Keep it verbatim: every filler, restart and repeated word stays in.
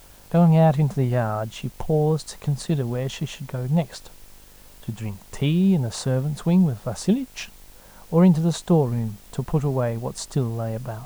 Going out into the yard, she paused to consider where she should go next. To drink tea in the servants' wing with Vasilich, or into the storeroom to put away what still lay about.